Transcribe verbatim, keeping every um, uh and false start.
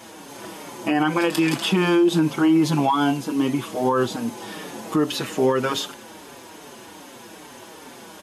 And I'm going to do twos and threes and ones and maybe fours and groups of four. Those